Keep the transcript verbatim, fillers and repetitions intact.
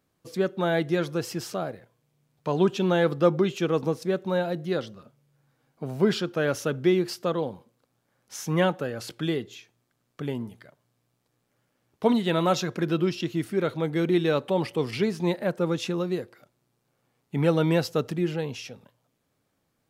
Разноцветная одежда Сесаря, полученная в добычу разноцветная одежда, вышитая с обеих сторон, снятая с плеч пленника. Помните, на наших предыдущих эфирах мы говорили о том, что в жизни этого человека имело место три женщины.